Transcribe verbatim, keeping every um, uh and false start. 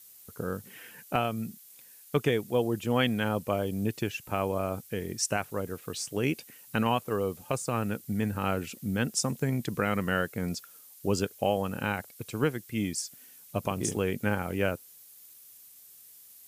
Um, okay, well, we're joined now by Nitish Pahwa, a staff writer for Slate and author of Hasan Minhaj Meant Something to Brown Americans. Was It All an Act? A terrific piece up on Slate now. Yeah.